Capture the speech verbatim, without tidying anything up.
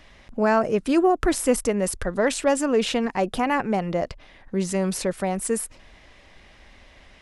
"Well, if you will persist in this perverse resolution, I cannot mend it," resumed Sir Francis.